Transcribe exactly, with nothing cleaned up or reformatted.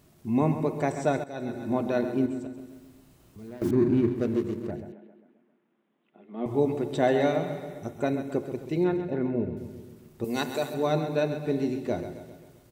memperkasakan modal insan melalui pendidikan. Almarhum percaya akan kepentingan ilmu, pengetahuan dan pendidikan